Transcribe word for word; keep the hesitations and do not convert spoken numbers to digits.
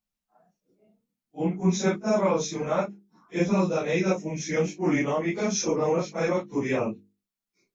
Un concepte relacionat és el d'anell de funcions polinòmiques sobre un espai vectorial.